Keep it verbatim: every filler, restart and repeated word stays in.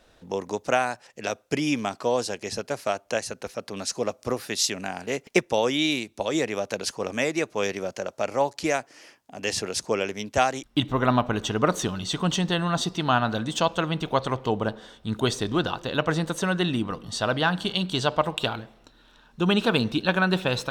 Borgo Pra, la prima cosa che è stata fatta è stata fatta una scuola professionale e poi, poi è arrivata la scuola media, poi è arrivata la parrocchia, adesso la scuola elementari. Il programma per le celebrazioni si concentra in una settimana dal diciotto al ventiquattro ottobre. In queste due date la presentazione del libro in Sala Bianchi e in chiesa parrocchiale. Domenica venti la grande festa